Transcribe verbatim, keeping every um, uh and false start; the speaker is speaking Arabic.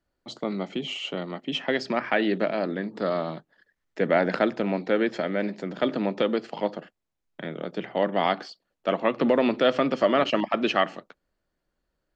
اصلا ما فيش ما فيش حاجه اسمها حي بقى اللي انت تبقى دخلت المنطقه بقيت في امان. انت دخلت المنطقه بقيت في خطر. يعني دلوقتي الحوار بقى عكس. انت لو خرجت بره المنطقه فانت في امان عشان محدش عارفك.